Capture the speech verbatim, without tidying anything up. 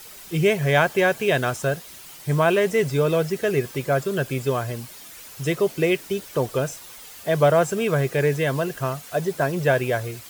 इहे हयातियाती अनासर हिमालय जे जियोलॉजिकल इर्तिक़ा जो नतीजो आहिनि, जेको प्लेट टीकटोंकस ऐं बरॉज़मी वहिकरे जे अमलु खां अॼु ताईं जारी आहे।